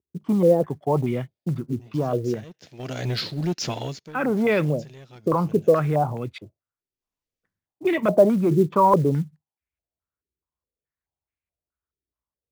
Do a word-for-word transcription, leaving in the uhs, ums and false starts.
itinye ya akụkụ ọdụ ya iji kpuchie azụ ya. Arịrịọ enwe tụrụ nkịta ọhịa ahụ ọchị. Gịnị kpatara ị ga-eji chọọ ọdụm?